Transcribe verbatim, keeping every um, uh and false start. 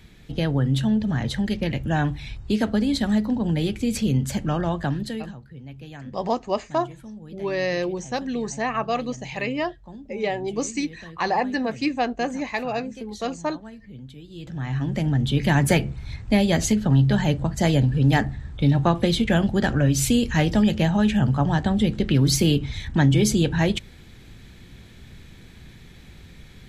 嘅緩衝同埋衝擊嘅力量，以及嗰啲想喺公共利益之前赤裸裸咁追求權力嘅人。بابا توفى وساب له ساعة برضه سحرية يعني بصي على قد ما في فانتازيا حلوة قوي في المسلسل。威權主義同埋肯定民主價值。呢一日適逢亦都係國際人權日，聯合國秘書長古特雷斯喺當日嘅開場講話當中亦都表示，民主事業喺